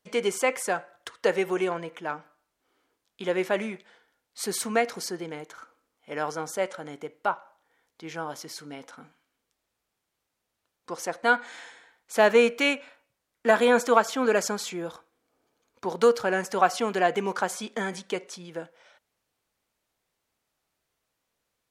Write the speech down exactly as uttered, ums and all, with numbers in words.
des sexes, tout avait volé en éclats. Il avait fallu se soumettre ou se démettre, et leurs ancêtres n'étaient pas du genre à se soumettre. Pour certains, ça avait été la réinstauration de la censure, pour d'autres l'instauration de la démocratie indicative.